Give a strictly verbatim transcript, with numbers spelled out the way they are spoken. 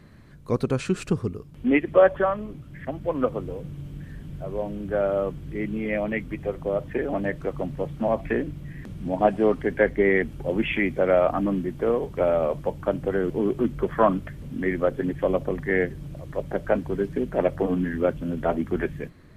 কতটা সুষ্ঠু হলো? নির্বাচন সম্পন্ন হলো এবং এই নিয়ে অনেক বিতর্ক আছে, অনেক রকম প্রশ্ন আছে। মহাজোট এটাকে অবশ্যই তারা আনন্দিত, পক্ষান্তরে ঐক্য ফ্রন্ট নির্বাচনী ফলাফলকে প্রত্যাখ্যান করেছে, তারা পুনর্নির্বাচনের দাবি করেছে।